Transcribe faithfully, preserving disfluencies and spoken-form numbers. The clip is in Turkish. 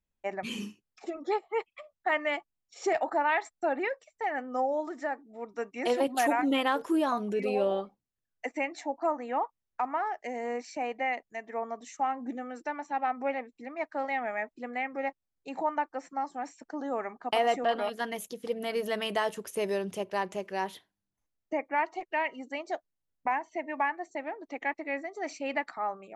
Diyelim. Çünkü hani şey o kadar sarıyor ki seni ne olacak burada diye çok Evet, çok merak merak ediyor. uyandırıyor. E, seni çok alıyor. Ama e, şeyde nedir onun adı şu an günümüzde mesela ben böyle bir film yakalayamıyorum. Yani filmlerin böyle ilk on dakikasından sonra sıkılıyorum, Evet, ben o kapatıyorum. yüzden eski filmleri izlemeyi daha çok seviyorum tekrar tekrar. Tekrar tekrar izleyince ben seviyor, ben de seviyorum da tekrar tekrar izleyince de şey de kalmıyor.